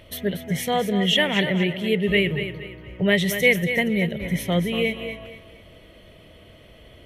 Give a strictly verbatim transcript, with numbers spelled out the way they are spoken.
بالاقتصاد من الجامعة الأمريكية ببيروت، وماجستير بالتنمية الاقتصادية